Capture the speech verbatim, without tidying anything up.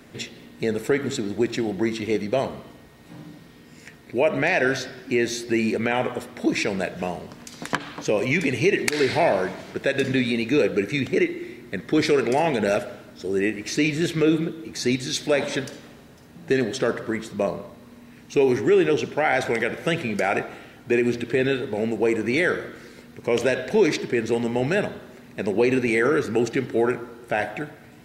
in the frequency with which it will breach a heavy bone. What matters is the amount of push on that bone. So you can hit it really hard, but that doesn't do you any good. But if you hit it and push on it long enough so that it exceeds its movement, exceeds its flexion, then it will start to breach the bone. So it was really no surprise when I got to thinking about it that it was dependent upon the weight of the error, because that push depends on the momentum. And the weight of the error is the most important factor